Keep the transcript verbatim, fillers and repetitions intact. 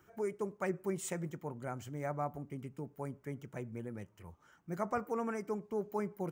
Po itong five point seven four grams, may haba pong twenty-two point two five millimetro. May kapal po naman itong two point four